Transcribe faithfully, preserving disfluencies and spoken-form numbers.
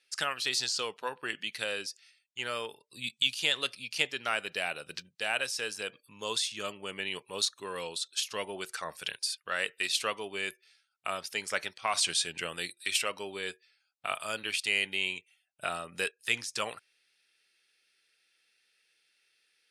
this conversation is so appropriate because, you know, you, you can't look, you can't deny the data. The d- data says that most young women, you know, most girls struggle with confidence, right? They struggle with uh, things like imposter syndrome. They they struggle with uh, understanding um, that things don't